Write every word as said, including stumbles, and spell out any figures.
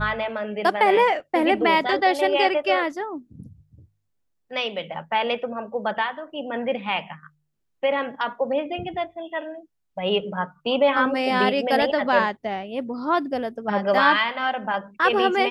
भगवान है, मंदिर तो बना पहले है, क्योंकि पहले दो मैं तो साल पहले दर्शन गए थे करके तो। आ जाऊं। नहीं बेटा, पहले तुम हमको बता दो कि मंदिर है कहाँ, फिर हम आपको भेज देंगे दर्शन करने। भाई भक्ति में हम हमें यार बीच ये में नहीं गलत आते। बात है, ये बहुत गलत बात है। आप भगवान और भक्त के आप बीच हमें में